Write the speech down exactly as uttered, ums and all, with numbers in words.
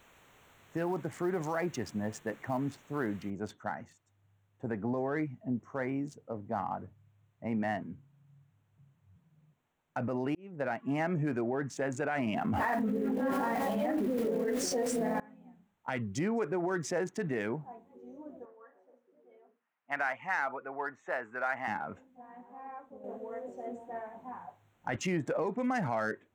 filled with the fruit of righteousness that comes through Jesus Christ, to the glory and praise of God. Amen. I believe that I am who the Word says that I am. I believe that I am who the Word says that I am. I do what the Word says to do. I do what the Word says to do. And I have what the Word says that I have. And I have what the Word says that I have. I choose to open my heart